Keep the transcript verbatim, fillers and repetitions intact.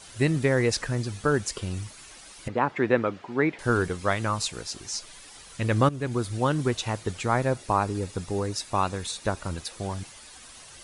Then various kinds of birds came, and after them a great herd of rhinoceroses. And among them was one which had the dried-up body of the boy's father stuck on its horn.